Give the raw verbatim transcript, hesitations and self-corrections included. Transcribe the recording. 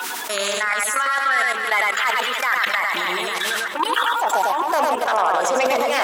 นายมากเลยดูแลไทยทุกอย่างขนาดนี้นี่เขาขอขอข้อมูลตลอดเลยใช่ไหมเนี่ย